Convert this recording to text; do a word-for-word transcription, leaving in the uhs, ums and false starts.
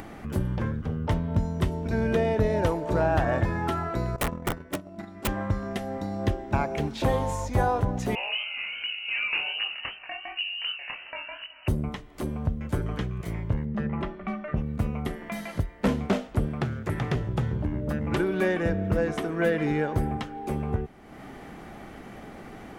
Blue lady, don't cry. I can chase your tears. Blue lady plays the radio.